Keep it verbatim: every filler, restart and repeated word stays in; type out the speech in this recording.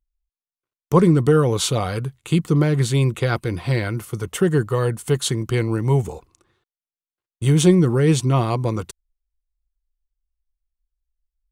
Putting the barrel aside, keep the magazine cap in hand for the trigger guard fixing pin removal. Using the raised knob on the